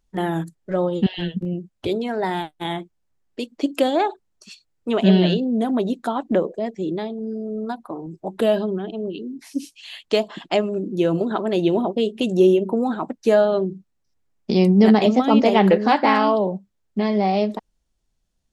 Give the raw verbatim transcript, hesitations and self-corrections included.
nè, rồi ừ. kiểu như là biết thiết kế. Nhưng mà ừ. em nghĩ nếu mà viết code được á, thì nó nó còn ok hơn nữa. Em nghĩ cái em vừa muốn học cái này vừa muốn học cái cái gì em cũng muốn học hết trơn. Nhưng mà em, em sẽ không thể làm được hết đâu, nên là em